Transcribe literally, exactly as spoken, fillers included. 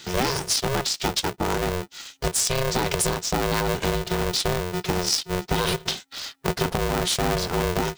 Yeah, so much ketchup on it. It seems like it's not selling out anytime soon, because we're back. A couple more shows are back